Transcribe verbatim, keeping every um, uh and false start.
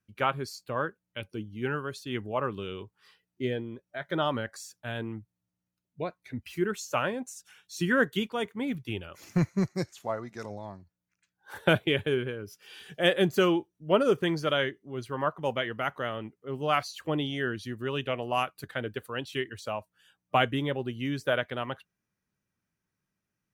He got his start at the University of Waterloo in economics and what, computer science? So you're a geek like me, Dino. That's why we get along. Yeah, it is. And, and so one of the things that I was remarkable about your background over the last twenty years, you've really done a lot to kind of differentiate yourself by being able to use that economics